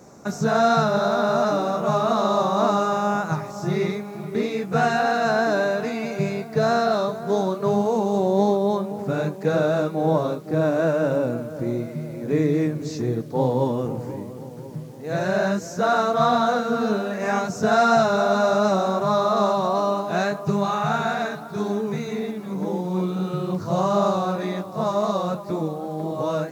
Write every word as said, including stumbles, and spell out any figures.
سارا أحسن ببارئك الظنون فكم وكم في رمش طرف يسر الإعسار أتعد منه الخارقات